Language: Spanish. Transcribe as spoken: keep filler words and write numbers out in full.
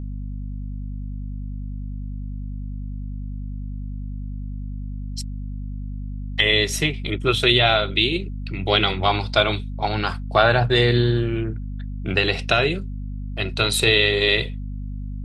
Eh, sí, incluso ya vi, bueno, vamos a estar un- a unas cuadras del, del estadio, entonces